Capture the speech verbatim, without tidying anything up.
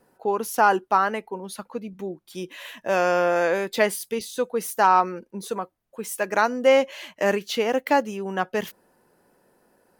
corsa al pane con un sacco di buchi, uh, c'è spesso questa, insomma, questa grande eh, ricerca di una perfezione